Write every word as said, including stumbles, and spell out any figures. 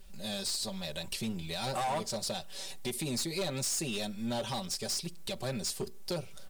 eh, som är den kvinnliga. Ja. Liksom så här. Det finns ju en scen när han ska slicka på hennes fötter.